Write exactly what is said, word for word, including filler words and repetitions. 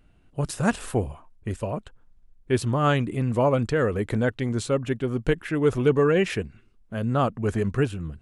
"What's that for?" he thought, his mind involuntarily connecting the subject of the picture with liberation, and not with imprisonment.